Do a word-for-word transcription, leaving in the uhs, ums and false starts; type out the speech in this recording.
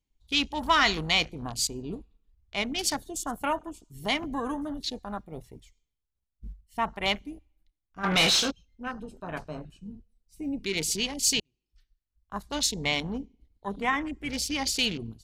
και υποβάλλουν αίτημα ασύλου, εμείς αυτούς τους ανθρώπους δεν μπορούμε να τους επαναπροωθήσουμε. Θα πρέπει αμέσως να τους παραπέμψουμε στην υπηρεσία ασύλου. Αυτό σημαίνει ότι αν η υπηρεσία ασύλου μας